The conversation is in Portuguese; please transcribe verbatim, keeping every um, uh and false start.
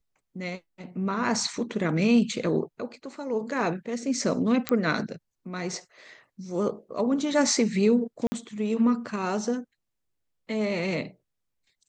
né? Mas futuramente, é o, é o que tu falou, Gabi, presta atenção, não é por nada, mas vo- onde já se viu construir uma casa